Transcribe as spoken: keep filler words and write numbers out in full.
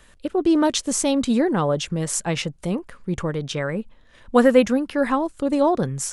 "It will be much the same to your knowledge, miss, I should think," retorted Jerry, "whether they drink your health or the old un's."